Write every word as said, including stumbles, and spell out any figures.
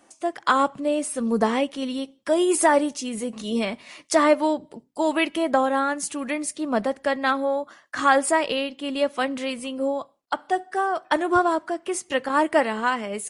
तक आपने समुदाय के लिए कई सारी चीज़ें की हैं, चाहे वो कोविड के दौरान स्टूडेंट्स की मदद करना हो, खालसा एड के लिए फंड रेजिंग हो। अब तक का अनुभव आपका किस प्रकार का रहा है इस